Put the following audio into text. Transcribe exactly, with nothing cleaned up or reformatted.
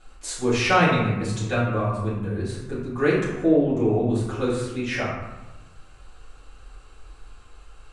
were shining in Mister Dunbar's windows, but the great hall door was closely shut.